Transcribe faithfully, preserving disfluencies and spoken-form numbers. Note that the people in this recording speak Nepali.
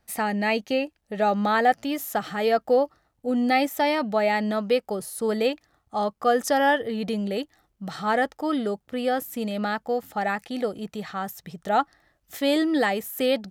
सानाइके र मालती सहायको उन्नाइस सय बयान्नब्बेको सोले, अ कल्चरल रिडिङले भारतको लोकप्रिय सिनेमाको फराकिलो इतिहासभित्र फिल्मलाई सेट